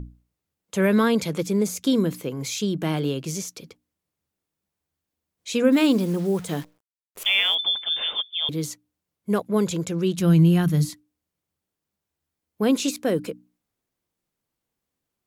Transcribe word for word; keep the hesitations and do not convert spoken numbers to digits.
to remind her that in the scheme of things she barely existed. She remained in the water, not wanting to rejoin the others. When she spoke, it